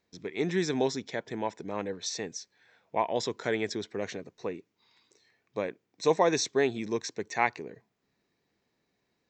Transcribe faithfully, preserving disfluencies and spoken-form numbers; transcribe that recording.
but injuries have mostly kept him off the mound ever since, while also cutting into his production at the plate. But so far this spring, he looks spectacular.